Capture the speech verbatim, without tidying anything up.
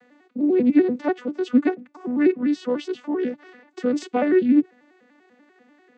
when you get in touch with us, we've got great resources for you to inspire you